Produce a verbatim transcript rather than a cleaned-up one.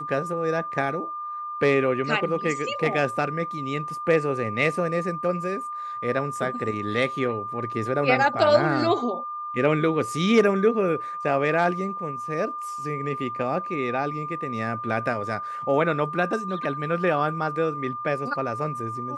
caso era caro, pero yo me acuerdo que, que Carísimo. gastarme quinientos pesos en eso en ese entonces era un sacrilegio, porque eso era una Era todo un empanada. lujo. Era un lujo, sí, era un lujo. O sea, ver a alguien con certs significaba que era alguien que tenía plata, o sea, o bueno, no plata, sino que al menos le daban más de dos mil pesos para las once, ¿sí me